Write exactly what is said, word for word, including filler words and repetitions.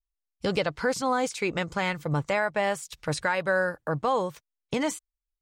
You'll get a personalized treatment plan from a therapist, prescriber, or both in a